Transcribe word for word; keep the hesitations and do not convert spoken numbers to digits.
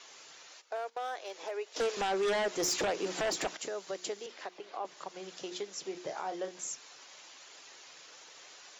Irma and Hurricane Maria destroyed infrastructure, virtually cutting off communications with the islands.